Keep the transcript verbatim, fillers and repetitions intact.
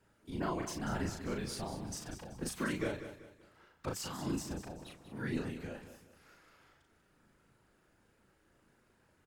You know, it's not as good as Solomon's Temple. It's pretty good, but Solomon's Temple is really good.